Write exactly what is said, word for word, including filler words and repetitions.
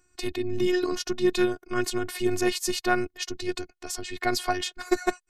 Täte in Lille und studierte neunzehnhundertvierundsechzig dann, studierte, das ist natürlich ganz falsch,